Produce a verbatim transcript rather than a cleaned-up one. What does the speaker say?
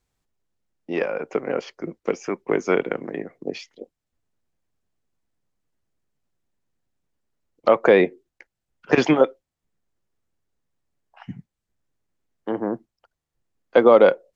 Yeah, eu também acho que pareceu coisa era meio, meio estranho. Ok. Regenera... Uhum. Agora,